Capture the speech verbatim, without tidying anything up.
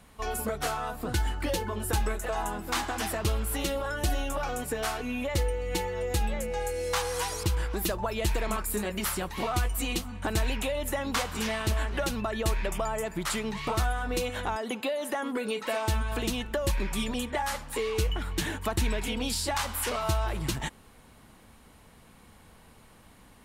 Broke off, good bungs and broke off. I'm a bung zero zero zero, yeah. Mister why you tell them asking at this your party? And all the girls them getting on. Don't buy out the bar every drink for me. All the girls them bring it on. Fling it up and give me that tea. Fatima give me shots, so